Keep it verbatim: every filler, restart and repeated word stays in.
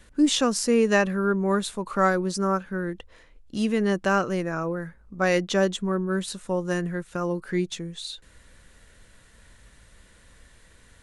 Who shall say that her remorseful cry was not heard, even at that late hour, by a judge more merciful than her fellow creatures?